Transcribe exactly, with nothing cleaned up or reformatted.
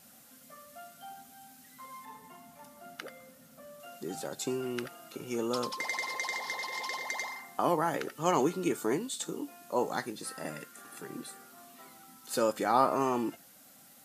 This is our team. Can heal up. Alright. Hold on. We can get friends too. Oh, I can just add friends. So if y'all um